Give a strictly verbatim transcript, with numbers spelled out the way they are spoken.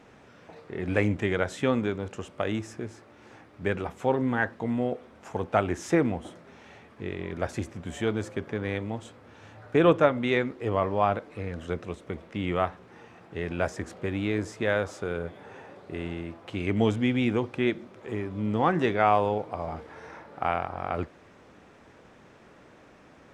eh, la integración de nuestros países, ver la forma como fortalecemos eh, las instituciones que tenemos, pero también evaluar en retrospectiva eh, las experiencias eh, eh, que hemos vivido que eh, no han llegado a, a, al